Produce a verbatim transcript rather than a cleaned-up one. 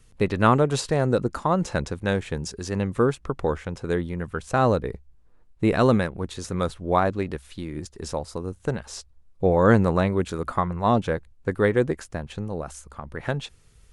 They did not understand that the content of notions is in inverse proportion to their universality. The element which is the most widely diffused is also the thinnest, or, in the language of the common logic, the greater the extension, the less the comprehension.